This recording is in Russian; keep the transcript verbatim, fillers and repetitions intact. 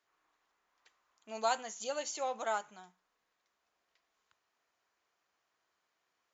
ну ладно сделай все обратно